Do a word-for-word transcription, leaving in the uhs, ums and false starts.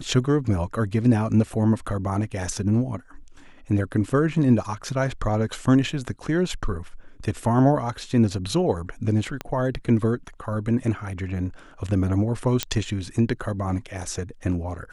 sugar of milk are given out in the form of carbonic acid and water, and their conversion into oxidized products furnishes the clearest proof that far more oxygen is absorbed than is required to convert the carbon and hydrogen of the metamorphosed tissues into carbonic acid and water.